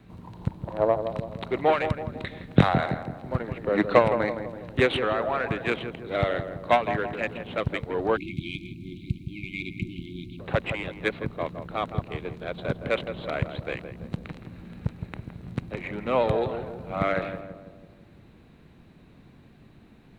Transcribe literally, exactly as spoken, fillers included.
Good morning. Hi. Good morning, Mister President. You called me? Yes, sir. I wanted to just uh, call to your attention something we're working on. Touchy and difficult and complicated, and that's that pesticides thing. As you know, I...